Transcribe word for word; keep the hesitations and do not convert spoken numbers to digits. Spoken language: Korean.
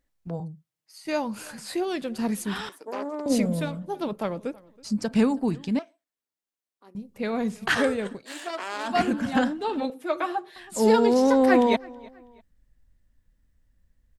뭐 수영 수영을 좀 잘했으면 좋겠어. 나 지금 수영 오, 하나도 못하거든. 진짜 배우고 있긴 해? 아니 대화에서 배우려고 이번 아, 이번 그렇구나. 연도 목표가 수영을 시작하기야. 오,